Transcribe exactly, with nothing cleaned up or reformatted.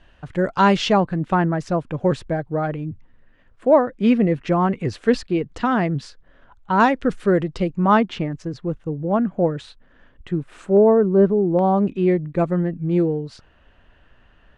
After I shall confine myself to horseback riding, for even if John is frisky at times, I prefer to take my chances with the one horse to four little long-eared government mules.